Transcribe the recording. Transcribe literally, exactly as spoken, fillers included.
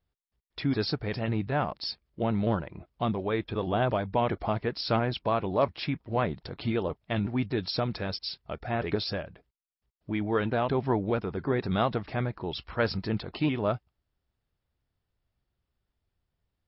To dissipate any doubts, one morning, on the way to the lab, I bought a pocket-sized bottle of cheap white tequila, and we did some tests, Apatia said. We were in doubt over whether the great amount of chemicals present in tequila